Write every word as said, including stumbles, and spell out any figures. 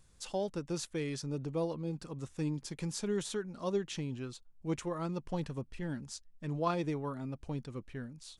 It's halt at this phase in the development of the thing to consider certain other changes which were on the point of appearance, and why they were on the point of appearance.